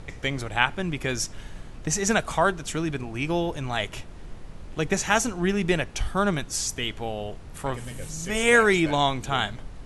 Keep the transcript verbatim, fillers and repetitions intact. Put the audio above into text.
things would happen, because this isn't a card that's really been legal in like like this hasn't really been a tournament staple for a very long time.